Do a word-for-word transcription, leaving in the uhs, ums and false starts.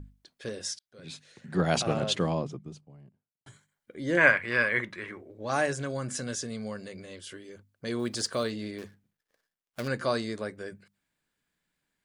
pissed. But just grasping uh, at straws at this point. Yeah, yeah. Why has no one sent us any more nicknames for you? Maybe we just call you. I'm gonna call you like the